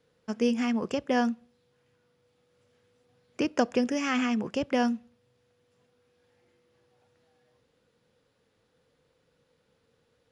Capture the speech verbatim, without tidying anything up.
đầu tiên hai mũi kép đơn, tiếp tục chân thứ hai hai mũi kép đơn,